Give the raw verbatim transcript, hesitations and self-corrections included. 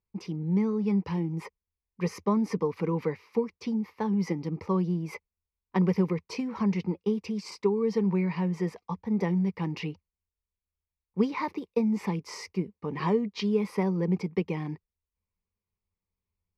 twenty million pounds, responsible for over fourteen thousand employees, and with over two hundred eighty stores and warehouses up and down the country. We have the inside scoop on how G S L Limited began.